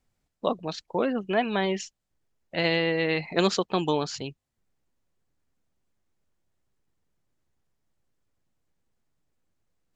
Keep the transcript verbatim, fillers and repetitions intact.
algumas coisas, né? Mas é, eu não sou tão bom assim.